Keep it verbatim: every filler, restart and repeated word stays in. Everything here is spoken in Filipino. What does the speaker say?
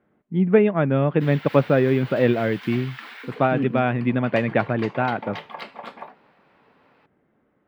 Yun ba yung ano, kinwento ko sa'yo yung sa L R T? Tapos pa, mm-hmm. di ba, hindi naman tayo nagkasalita. Tapos,